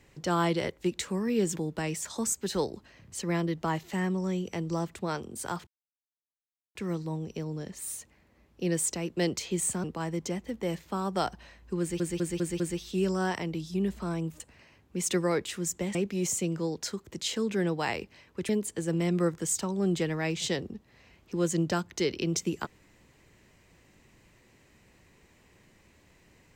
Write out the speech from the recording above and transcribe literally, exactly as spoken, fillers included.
died at Victoria's Naval Base Hospital, surrounded by family and loved ones after a long illness. In a statement, his son, by the death of their father, who was a, was a, was a, was a, was a healer and a unifying, Mister Roach was best debut single Took the Children Away, which went as a member of the Stolen Generation. He was inducted into the